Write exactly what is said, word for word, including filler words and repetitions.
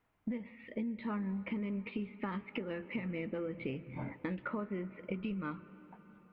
This, in turn, can increase vascular permeability and causes edema.